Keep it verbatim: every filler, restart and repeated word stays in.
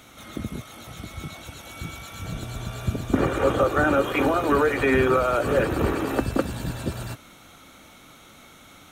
What's up, Ground O C one? We're ready to uh, head.